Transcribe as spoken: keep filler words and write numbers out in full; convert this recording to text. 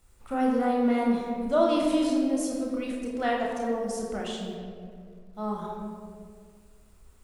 cried the dying man, with all the effusiveness of a grief declared after long suppression. Ah,